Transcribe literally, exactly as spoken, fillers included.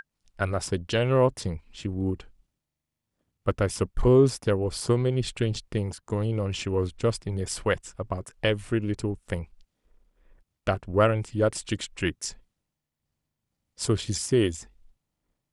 and as a general thing, she would. But I suppose there were so many strange things going on she was just in a sweat about every little thing that weren't yardstick straight. So she says,